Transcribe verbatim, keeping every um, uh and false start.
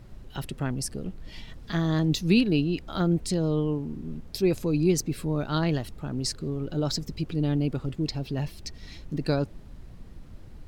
after primary school. And really, until three or four years before I left primary school, a lot of the people in our neighbourhood would have left. The girl